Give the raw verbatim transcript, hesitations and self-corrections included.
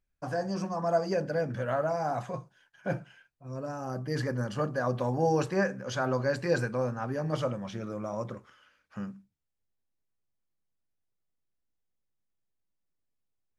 Hace años una maravilla en tren, pero ahora, fu, ahora tienes que tener suerte. Autobús, tie- o sea, lo que es tienes de todo. En avión no solemos ir de un lado a otro.